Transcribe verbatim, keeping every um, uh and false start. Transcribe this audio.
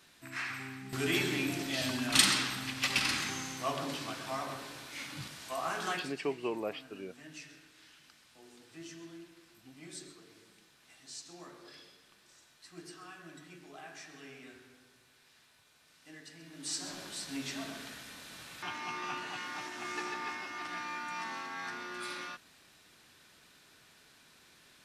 Good evening and uh, welcome to my parlor. Well, I'd like to çok zorlaştırıyor. Both visually, musically, and historically, to a time when people actually uh, entertain themselves and each other.